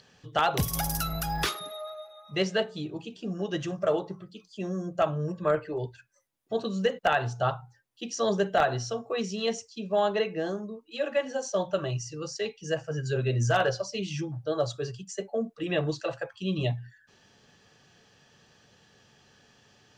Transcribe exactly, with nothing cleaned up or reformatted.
resultado desse daqui. O que que muda de um para outro e por que que um tá muito maior que o outro? Ponto dos detalhes, tá? O que que são os detalhes? São coisinhas que vão agregando e organização também. Se você quiser fazer desorganizado, é só você ir juntando as coisas aqui que você comprime a música, ela fica pequenininha.